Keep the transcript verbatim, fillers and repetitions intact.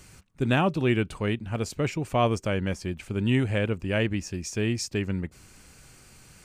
The now-deleted tweet had a special Father's Day message for the new head of the A B C C, Stephen McDonald.